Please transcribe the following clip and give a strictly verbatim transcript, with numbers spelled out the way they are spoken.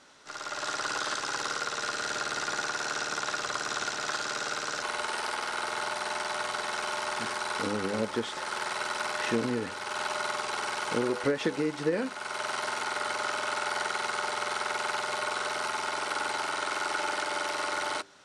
There we are, just showing you a little pressure gauge there.